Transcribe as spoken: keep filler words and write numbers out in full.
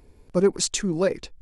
But it was too late.